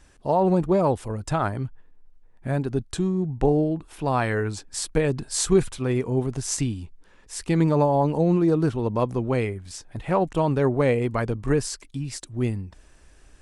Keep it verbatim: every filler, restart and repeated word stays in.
All went well for a time, and the two bold flyers sped swiftly over the sea, skimming along only a little above the waves, and helped on their way by the brisk east wind.